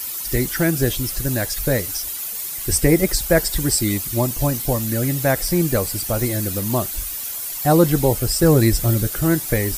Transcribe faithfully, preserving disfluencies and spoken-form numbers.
state transitions to the next phase. The state expects to receive one point four million vaccine doses by the end of the month. Eligible facilities under the current phase